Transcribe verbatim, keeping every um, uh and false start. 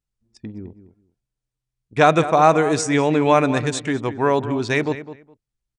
to you. God the Father is the only one in the history of the world who is able